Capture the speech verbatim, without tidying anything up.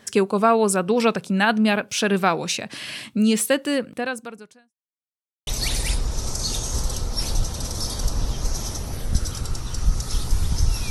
Kiełkowało za dużo, taki nadmiar, przerywało się. Niestety teraz bardzo często...